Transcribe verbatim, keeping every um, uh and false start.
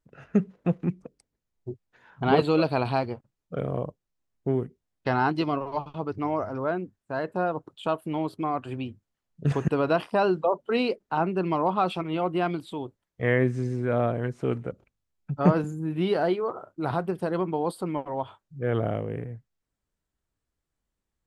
انا عايز اقول بص. لك على حاجه. اه، قول. كان عندي مروحه بتنور الوان ساعتها، ما كنتش عارف ان هو اسمها ار جي بي. كنت بدخل ضفري عند المروحه عشان يقعد يعمل صوت. ايش؟ اه، ايش الصوت ده؟ اه دي ايوه، لحد تقريبا بوظت المروحه. يا لهوي.